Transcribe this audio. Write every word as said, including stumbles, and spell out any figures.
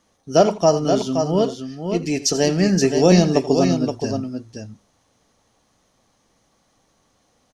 D aleqqaḍ n uzemmur i d-yettɣimin deg wayen leqḍen medden.